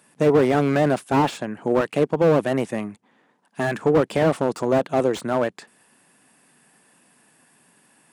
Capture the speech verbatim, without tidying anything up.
They were young men of fashion who were capable of anything, and who were careful to let others know it.